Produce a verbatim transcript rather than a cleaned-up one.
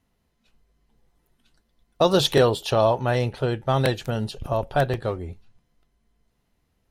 Other skills taught may include management or pedagogy.